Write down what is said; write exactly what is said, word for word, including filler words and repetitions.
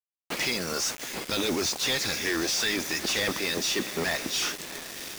pins, but it was Jeter who received the championship match.